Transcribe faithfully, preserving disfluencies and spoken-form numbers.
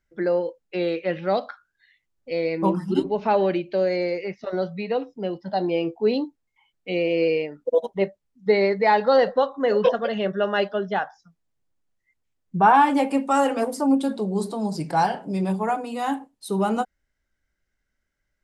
ejemplo, eh, el rock. Eh, mi Ok. grupo favorito de- son los Beatles, me gusta también Queen. Eh, de, de, de algo de pop me gusta, por ejemplo, Michael Jackson. Vaya, qué padre, me gusta mucho tu gusto musical. Mi mejor amiga, su banda